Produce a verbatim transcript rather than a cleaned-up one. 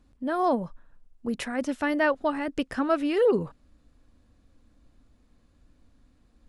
No, we tried to find out what had become of you.